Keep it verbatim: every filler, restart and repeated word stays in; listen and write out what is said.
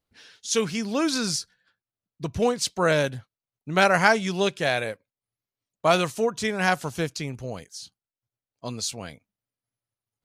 So he loses the point spread, no matter how you look at it, by either fourteen and a half or fifteen points on the swing.